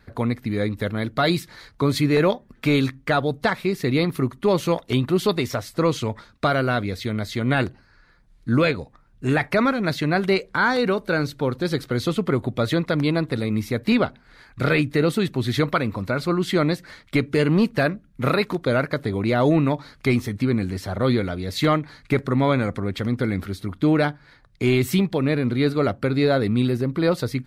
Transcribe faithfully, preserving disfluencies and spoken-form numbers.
conectividad interna del país. Consideró que el cabotaje sería infructuoso e incluso desastroso para la aviación nacional. Luego, la Cámara Nacional de Aerotransportes expresó su preocupación también ante la iniciativa. Reiteró su disposición para encontrar soluciones que permitan recuperar categoría uno, que incentiven el desarrollo de la aviación, que promuevan el aprovechamiento de la infraestructura, eh, sin poner en riesgo la pérdida de miles de empleos, así